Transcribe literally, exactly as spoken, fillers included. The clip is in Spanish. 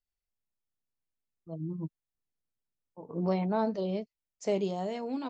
Bueno, bueno, Andrés, sería de una,